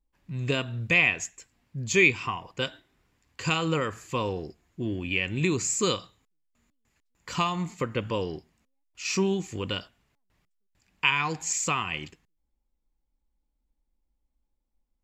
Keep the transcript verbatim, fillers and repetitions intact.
The best 最好的 colorful 五颜六色 comfortable 舒服的 outside